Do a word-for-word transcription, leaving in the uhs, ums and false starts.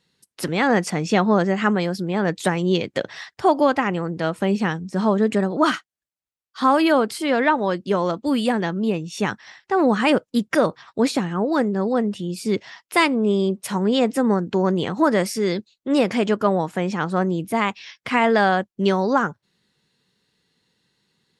怎么样的呈现，或者是他们有什么样的专业的，透过大牛的分享之后，我就觉得哇好有趣哦，让我有了不一样的面向。但我还有一个我想要问的问题是，在你从业这么多年，或者是你也可以就跟我分享说，你在开了牛浪